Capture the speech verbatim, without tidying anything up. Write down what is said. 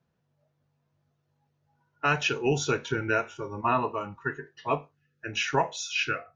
Archer also turned out for the Marylebone Cricket Club and Shropshire.